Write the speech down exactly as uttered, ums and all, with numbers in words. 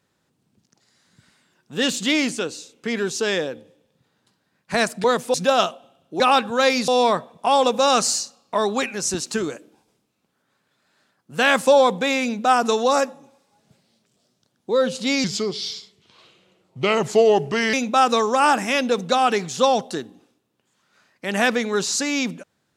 This Jesus, Peter said, hath wherefore up. God raised for all of us are witnesses to it. Therefore, being by the what? Where's Jesus? Therefore, being by the right hand of God exalted, and having received